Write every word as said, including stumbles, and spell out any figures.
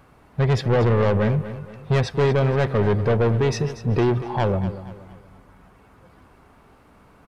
Like his brother Robin, he has played on record with double bassist Dave Holland.